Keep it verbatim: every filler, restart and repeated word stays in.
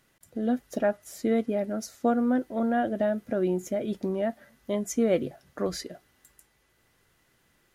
Los Traps siberianos forman una gran provincia ígnea en Siberia, Rusia.